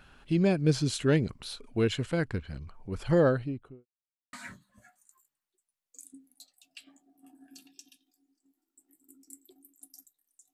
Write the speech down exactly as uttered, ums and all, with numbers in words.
He met Missus Stringham's, which affected him. With her, he could...